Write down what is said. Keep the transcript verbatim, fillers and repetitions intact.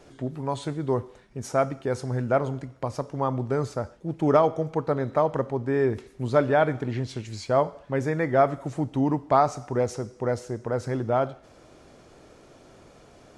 para o nosso servidor. A gente sabe que essa é uma realidade, nós vamos ter que passar por uma mudança cultural, comportamental para poder nos aliar à inteligência artificial, mas é inegável que o futuro passa por essa, por essa, por essa realidade.